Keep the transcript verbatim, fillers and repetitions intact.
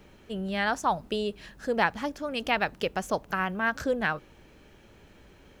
อย่างเงี้ยแล้วสองปีคือแบบถ้าช่วงนี้แกแบบเก็บประสบการณ์มากขึ้นนะ